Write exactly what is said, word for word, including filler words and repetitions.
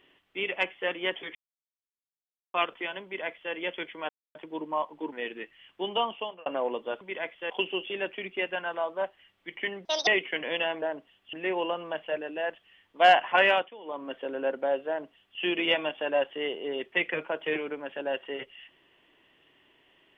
bir əksəriyyət partiyanın bir əksəriyyət hökuməti qurma, qurmerdi. Bundan sonra nə olacaq? Bir əksər, xüsusilə Türkiyədən əlavə bütün üçün önəmli olan məsələlər və həyati olan məsələlər, bəzən Suriyə məsələsi, P K K terörü məsələsi,